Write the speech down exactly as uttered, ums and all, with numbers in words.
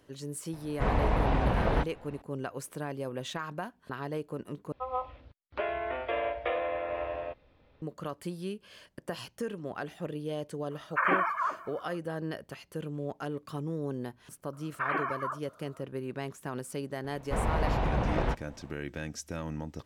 الجنسية عليكم عليكم يكون لأستراليا ولشعبها، عليكم أنكم ديمقراطية، تحترموا الحريات والحقوق وأيضا تحترموا القانون. استضيف عضو بلدية كانتربري بانكستاون السيدة نادية صالح. بلدية كانتربري بانكستاون منطقة